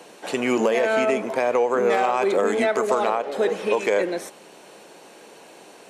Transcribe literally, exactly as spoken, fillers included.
Can you lay no, a heating pad over it no, or not, we, or we you prefer not? Put heat okay. in the